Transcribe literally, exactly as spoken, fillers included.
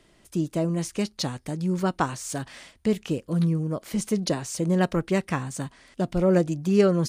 e una schiacciata di uva passa, perché ognuno festeggiasse nella propria casa. La parola di Dio non